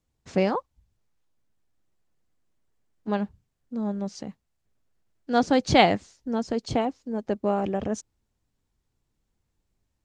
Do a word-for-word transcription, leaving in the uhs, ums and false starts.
¿Feo? Bueno, no, no sé. No soy chef, no soy chef, no te puedo dar la respuesta.